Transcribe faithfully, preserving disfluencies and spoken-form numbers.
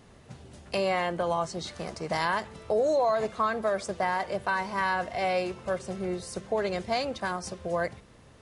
And the law says you can't do that. Or the converse of that, if I have a person who's supporting and paying child support